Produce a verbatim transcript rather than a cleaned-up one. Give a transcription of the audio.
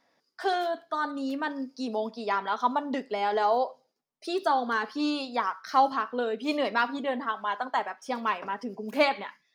คือตอนนี้มันกี่โมงกี่ยามแล้วคะมันดึกแล้วแล้วพี่จองมาพี่อยากเข้าพักเลยพี่เหนื่อยมากพี่เดินทางมาตั้งแต่แบบเชียงใหม่มาถึงกรุงเทพเนี่ย